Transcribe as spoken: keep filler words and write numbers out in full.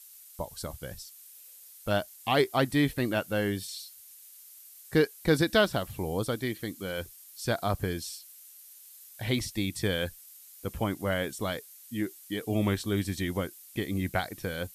box office. But I, I do think that those, because it does have flaws, I do think the setup is hasty to the point where it's like you it almost loses you, but getting you back to